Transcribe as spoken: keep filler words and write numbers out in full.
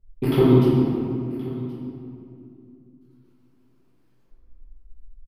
électronique